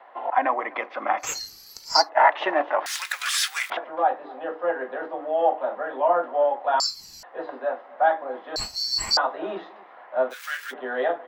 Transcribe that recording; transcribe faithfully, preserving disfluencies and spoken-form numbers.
I know where to get some action. Action at the flick of a switch. That's right, this is near Frederick. There's the wall cloud, very large wall cloud. This is the back when it's just southeast of the Frederick area.